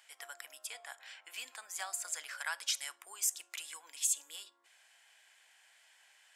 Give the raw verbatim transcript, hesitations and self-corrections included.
этого комитета Винтон взялся за лихорадочные поиски приемных семей